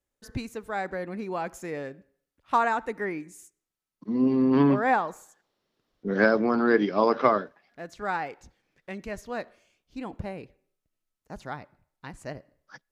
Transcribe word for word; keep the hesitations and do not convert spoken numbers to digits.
piece of fry bread when he walks in, hot out the grease, mm-hmm. or else we have one ready, a la carte. That's right. And guess what? He don't pay. That's right. I said it.